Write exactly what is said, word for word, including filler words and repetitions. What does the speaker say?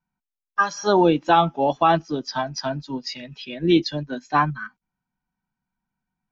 他是为张国藩子承城祖前田利春的三男。